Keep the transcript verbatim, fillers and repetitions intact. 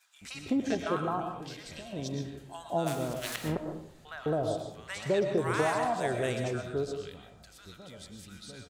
People should not be staying on the level. They could rival their nature.